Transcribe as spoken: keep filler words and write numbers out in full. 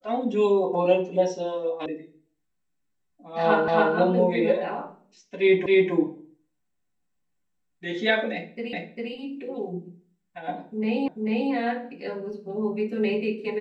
बताऊं जो horror plus आई थी हाँ हाँ वो मूवी है स्त्री थ्री टू देखी आपने? थ्री थ्री टू हाँ नहीं नहीं यार वो मूवी तो नहीं देखी है